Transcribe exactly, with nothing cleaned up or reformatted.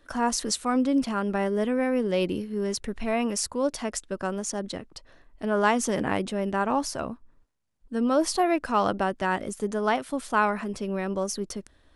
class was formed in town by a literary lady who is preparing a school textbook on the subject, and Eliza and I joined that also. The most I recall about that is the delightful flower hunting rambles we took.